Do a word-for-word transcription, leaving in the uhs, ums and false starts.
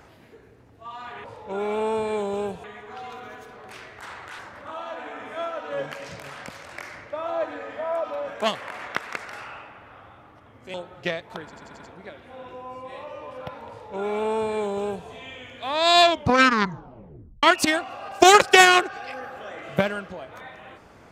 Oh. Bump. Get crazy. We got it. Oh. Oh, Brennan. Arts here. Fourth down. Veteran play.